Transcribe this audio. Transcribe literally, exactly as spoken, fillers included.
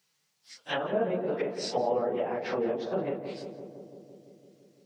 And I'm going to make it a bit smaller. Yeah, actually, I'm just going to hit